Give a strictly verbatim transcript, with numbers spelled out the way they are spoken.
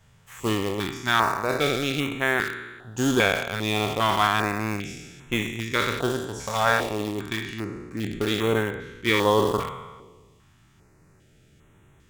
pre-release. Now, that doesn't mean he can't do that in the N F L by any means. He, he's got the physical side where you would think he would be pretty good and be a loader.